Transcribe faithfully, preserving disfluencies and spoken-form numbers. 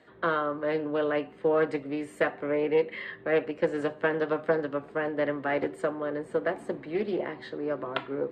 Um, and we're like four degrees separated, right? Because it's a friend of a friend of a friend that invited someone. And so that's the beauty actually of our group.